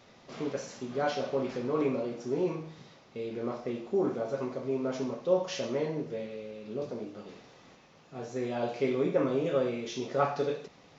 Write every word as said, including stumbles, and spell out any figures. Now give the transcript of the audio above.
את הספיגה של הפוליפנולים הרצויים במערכת העיכול, ואז אנחנו מקבלים משהו מתוק, שמן ולא תמיד בריא. אז האלקלואיד המהיר שנקרא